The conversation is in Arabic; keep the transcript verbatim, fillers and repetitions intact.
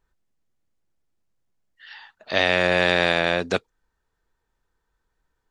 آه ده